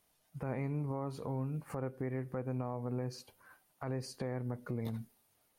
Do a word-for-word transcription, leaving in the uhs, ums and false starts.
The inn was owned for a period by the novelist Alistair MacLean.